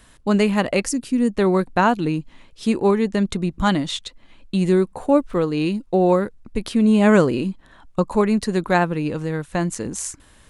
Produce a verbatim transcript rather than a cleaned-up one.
When they had executed their work badly, he ordered them to be punished, either corporally or pecuniarily, according to the gravity of their offenses.